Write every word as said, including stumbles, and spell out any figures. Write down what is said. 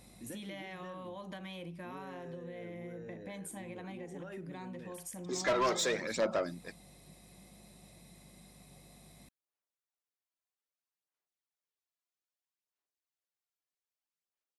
stile Old America, dove pensa che l'America sia la più grande forza al mondo. Scargot, sì, esattamente.